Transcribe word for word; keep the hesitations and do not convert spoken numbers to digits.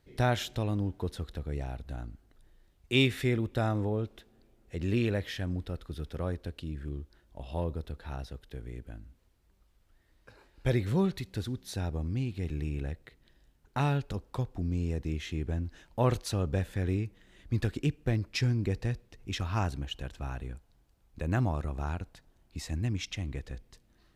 Társtalanul kocogtak a járdán. Éjfél után volt, egy lélek sem mutatkozott rajta kívül a hallgatok házak tövében. Pedig volt itt az utcában még egy lélek, állt a kapu mélyedésében, arccal befelé, mint aki éppen csöngetett és a házmestert várja. De nem arra várt, hiszen nem is csengetett.